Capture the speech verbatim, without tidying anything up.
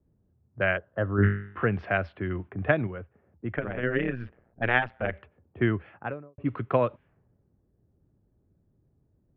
that every prince has to contend with, because right. there is an aspect to, I don't know if you could call it